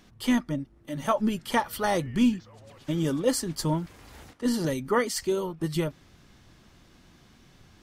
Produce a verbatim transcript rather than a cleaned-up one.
camping and help me cap flag B, and you listen to him, this is a great skill that you have